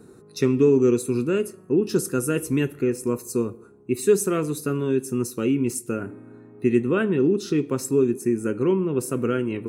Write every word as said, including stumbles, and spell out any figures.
Чем долго рассуждать, лучше сказать меткое словцо, и все сразу становится на свои места. Перед вами лучшие пословицы из огромного собрания